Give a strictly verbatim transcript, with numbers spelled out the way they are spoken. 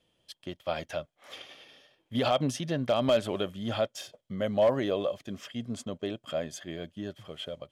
Es geht weiter. Wie haben Sie denn damals oder wie hat Memorial auf den Friedensnobelpreis reagiert, Frau Scherback?